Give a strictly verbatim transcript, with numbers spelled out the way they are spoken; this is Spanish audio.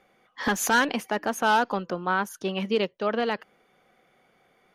Hassan está casada con Tomás, quien es director de la